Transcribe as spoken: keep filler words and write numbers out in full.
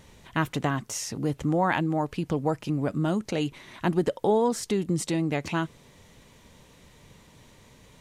After that, with more and more people working remotely and with all students doing their class